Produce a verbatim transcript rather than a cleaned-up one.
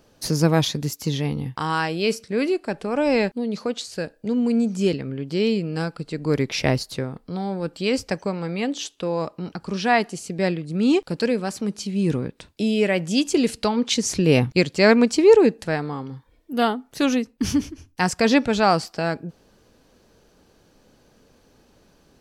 за ваши достижения. А есть люди, которые, ну, не хочется... Ну, мы не делим людей на категории, к счастью. Но вот есть такой момент, что окружаете себя людьми, которые вас мотивируют. И родители в том числе. Ир, тебя мотивирует твоя мама? Да, всю жизнь. А скажи, пожалуйста...